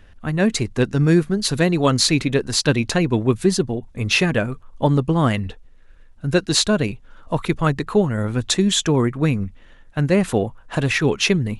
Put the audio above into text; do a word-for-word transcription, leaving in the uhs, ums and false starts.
I noted that the movements of anyone seated at the study table were visible, in shadow, on the blind, and that the study occupied the corner of a two-storied wing, and therefore had a short chimney.